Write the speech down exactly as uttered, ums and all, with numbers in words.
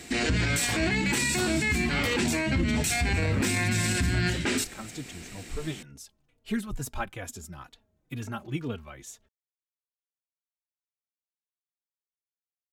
Constitutional provisions. Here's what this podcast is not. It is not legal advice.